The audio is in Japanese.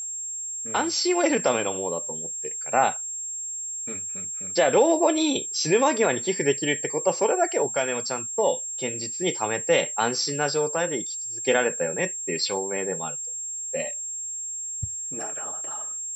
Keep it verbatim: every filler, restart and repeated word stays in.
安うん。心を得るためのものだと思ってるから、うん。うん。うん。じゃあ老後に死ぬ間際に寄付できるってことは、それだけお金をちゃんと堅実に貯めて安心な状態で生き続けられたよねっていう証明でもあると思ってて、なるほど。